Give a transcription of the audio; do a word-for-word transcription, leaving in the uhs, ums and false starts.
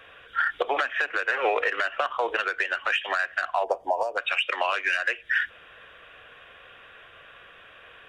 Bu məqsədlə də o Ermənistan xalqını və beynəlxalq ictimaiyyətini aldatmağa və çaşdırmağa yönəlik